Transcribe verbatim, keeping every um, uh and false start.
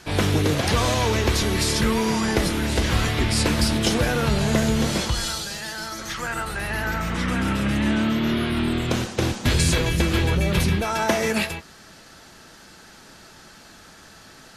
When you're going to extremes, it takes adrenaline. Adrenaline, adrenaline. Self-ruining tonight.